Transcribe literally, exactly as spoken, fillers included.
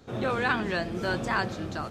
又让人的价值找